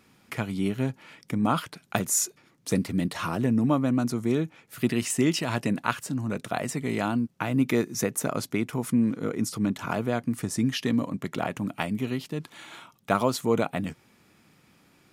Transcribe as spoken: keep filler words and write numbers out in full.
Karriere gemacht als sentimentale Nummer, wenn man so will. Friedrich Silcher hat in den achtzehnhundertdreißiger Jahren einige Sätze aus Beethoven äh, Instrumentalwerken für Singstimme und Begleitung eingerichtet. Daraus wurde eine